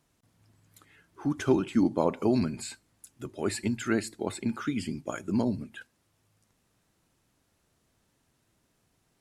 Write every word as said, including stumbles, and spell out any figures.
Who told you about omens? The boy's interest was increasing by the moment.